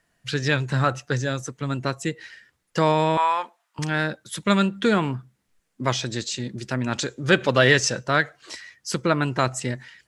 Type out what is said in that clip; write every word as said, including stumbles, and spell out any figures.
Przedziałem temat i powiedziałem o suplementacji, to suplementują wasze dzieci witamina, czy wy podajecie, tak? Suplementację.